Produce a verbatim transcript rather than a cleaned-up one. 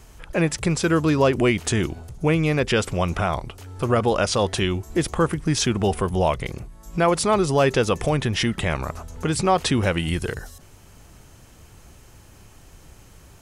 And it's considerably lightweight too, weighing in at just one pound. The Rebel S L two is perfectly suitable for vlogging. Now it's not as light as a point-and-shoot camera, but it's not too heavy either.